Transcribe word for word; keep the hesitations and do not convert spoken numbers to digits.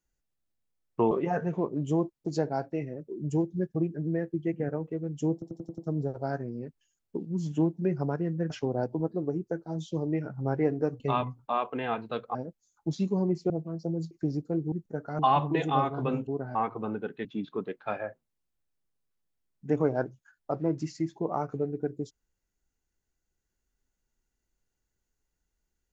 तो यार देखो, जोत जगाते हैं तो जोत में थोड़ी, मैं तो ये कह रहा हूँ कि अगर जोत हम जगा रहे हैं तो उस जोत में हमारे अंदर प्रकाश हो रहा है, तो मतलब वही प्रकाश जो हमें हमारे अंदर के आप आपने आज तक है, उसी को हम ईश्वर भगवान समझ फिजिकल वो प्रकाश जो हमें आपने जो आंख भगवान बंद हो रहा है। आंख बंद करके चीज को देखा है? देखो यार, अब मैं जिस चीज को आंख बंद करके